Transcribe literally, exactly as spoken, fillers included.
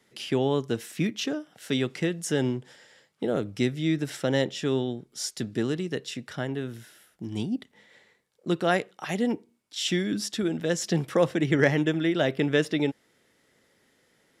secure the future for your kids and, you know, give you the financial stability that you kind of need. Look, I, I didn't choose to invest in property randomly, like investing in